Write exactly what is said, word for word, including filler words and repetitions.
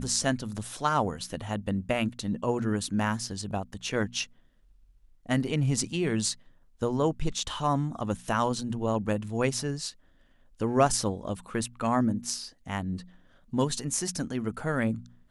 the scent of the flowers that had been banked in odorous masses about the church, and in his ears the low-pitched hum of a thousand well-bred voices, the rustle of crisp garments, and, most insistently recurring,